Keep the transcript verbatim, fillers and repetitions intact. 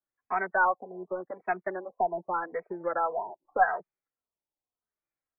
on a balcony drinking something in the summertime. This is what I want. So